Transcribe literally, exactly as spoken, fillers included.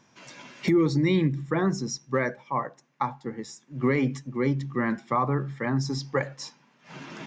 He was named Francis Bret Harte after his great-great-grandfather Francis Bret.